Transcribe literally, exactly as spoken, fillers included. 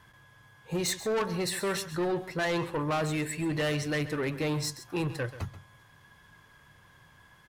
He scored his first goal playing for Lazio a few days later against Inter.